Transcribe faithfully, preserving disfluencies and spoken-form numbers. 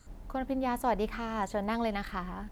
คุณอภิญญาสวัสดีค่ะเชิญนั่งเลยนะคะ